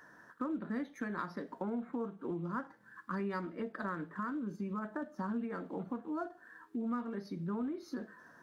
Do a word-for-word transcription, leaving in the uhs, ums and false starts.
რომ დღეს ჩვენ ასე კომფორტულად აი ამ ეკრანთან ვზივართ და ძალიან კომფორტულად უმაღლესი დონის